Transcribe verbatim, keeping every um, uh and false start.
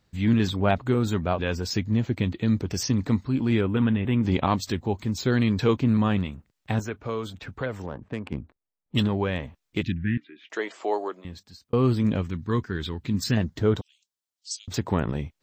Uniswap goes about as a significant impetus in completely eliminating the obstacle concerning token mining, as opposed to prevalent thinking. In a way, it advances straightforwardness, disposing of the brokers or consent totally. Subsequently,